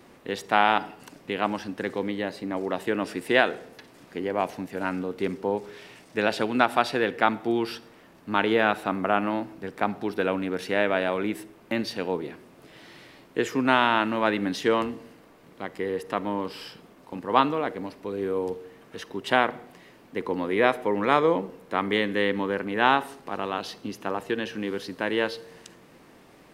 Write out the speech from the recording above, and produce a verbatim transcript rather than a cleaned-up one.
esta, digamos, entre comillas, inauguración oficial, que lleva funcionando tiempo, de la segunda fase del campus María Zambrano, del campus de la Universidad de Valladolid en Segovia. Es una nueva dimensión la que estamos comprobando, la que hemos podido escuchar, de comodidad, por un lado, también de modernidad para las instalaciones universitarias